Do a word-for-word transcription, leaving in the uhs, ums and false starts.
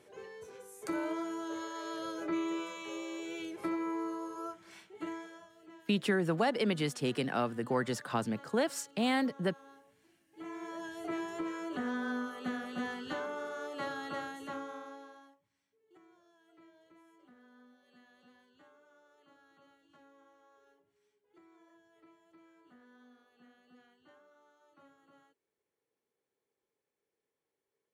Feature the web images taken of the gorgeous cosmic cliffs and the